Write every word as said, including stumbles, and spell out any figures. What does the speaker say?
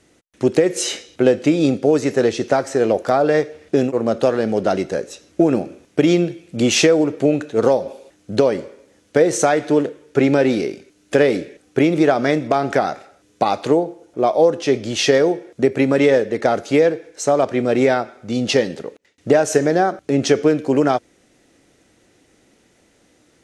Puteți plăti impozitele și taxele locale în următoarele modalități. unu. Prin ghișeul punct ro. doi. Pe site-ul primăriei. trei. Prin virament bancar. patru. La orice ghișeu de primărie de cartier sau la primăria din centru. De asemenea, începând cu luna